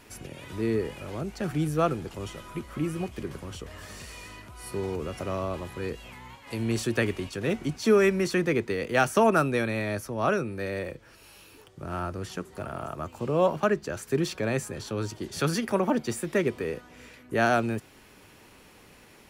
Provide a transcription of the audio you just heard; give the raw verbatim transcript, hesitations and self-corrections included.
ですね。でワンチャンフリーズはあるんで、この人はフリ、フリーズ持ってるんでこの人。そうだから、まあ、これ延命しといてあげて、一応ね一応延命しといてあげて、いやそうなんだよね、そうあるんで、まあどうしよっかな。まあこのファルチャー捨てるしかないですね、正直正直このファルチャー捨ててあげて、いやーね